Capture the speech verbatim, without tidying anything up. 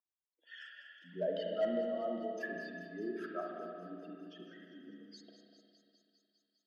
Die gleichen Landebahnen sind für Zivil-, Fracht- und militärische Flüge genutzt.